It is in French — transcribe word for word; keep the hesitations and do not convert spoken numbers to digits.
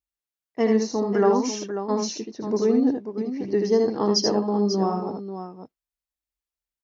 Elles sont blanches, ensuite brunes, et puis deviennent entièrement noires.